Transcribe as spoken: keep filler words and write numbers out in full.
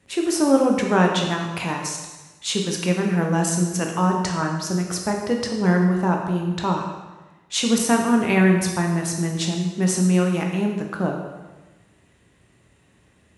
She was a little drudge and outcast. She was given her lessons at odd times and expected to learn without being taught. She was sent on errands by Miss Minchin, Miss Amelia, and the cook.